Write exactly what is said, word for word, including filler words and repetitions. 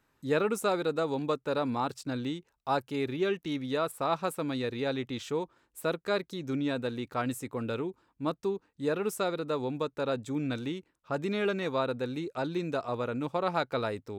ಎರಡು ಸಾವಿರದ ಒಂಬತ್ತರ ಮಾರ್ಚ್ನಲ್ಲಿ, ಆಕೆ ರಿಯಲ್ ಟಿವಿಯ ಸಾಹಸಮಯ ರಿಯಾಲಿಟಿ ಷೋ, ಸರ್ಕಾರ್ ಕಿ ದುನಿಯಾದಲ್ಲಿ ಕಾಣಿಸಿಕೊಂಡರು ಮತ್ತು ಎರಡು ಸಾವಿರದ ಒಂಬತ್ತರ ಜೂನ್ನಲ್ಲಿ, ಹದಿನೇಳನೇ ವಾರದಲ್ಲಿ ಅಲ್ಲಿಂದ ಅವರನ್ನು ಹೊರಹಾಕಲಾಯಿತು.